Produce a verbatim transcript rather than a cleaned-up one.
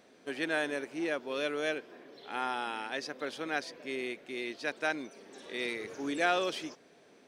Nos llena de energía poder ver a esas personas que, que ya están eh, jubilados y